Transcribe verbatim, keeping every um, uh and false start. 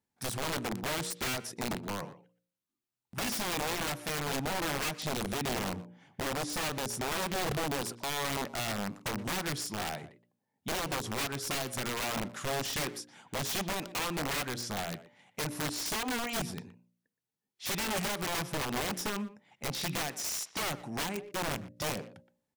Just one of the worst thoughts in the world. Recently, me and my family, we were watching a video where we saw this lady who was on um, a water slide. You know those water slides that are on cruise ships? Well, she went on the water slide, and for some reason, she didn't have enough momentum, and she got stuck right in a dip.